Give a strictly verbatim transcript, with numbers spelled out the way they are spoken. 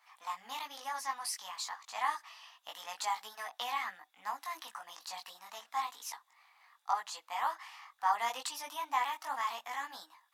la meravigliosa moschea Shoh Cheragh ed il giardino Eram, noto anche come il giardino del paradiso. Oggi però Paolo ha deciso di andare a trovare Ramin,